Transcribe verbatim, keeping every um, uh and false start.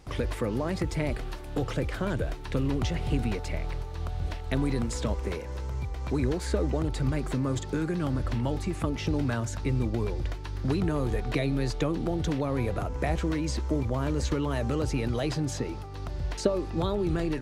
click for a light attack, or click harder to launch a heavy attack. And we didn't stop there. We also wanted to make the most ergonomic, multifunctional mouse in the world. We know that gamers don't want to worry about batteries or wireless reliability and latency. So while we made it